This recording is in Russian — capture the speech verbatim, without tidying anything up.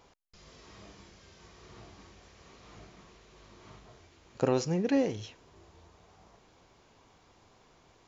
грозный грей